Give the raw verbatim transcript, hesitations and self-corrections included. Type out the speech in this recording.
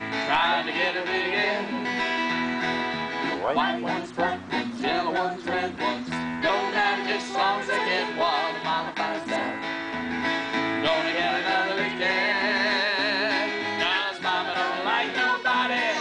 trying to get a big end. The white one's black ones, yellow ones, red ones, don't matter just as long as they get one. Mama finds out, gonna get another weekend.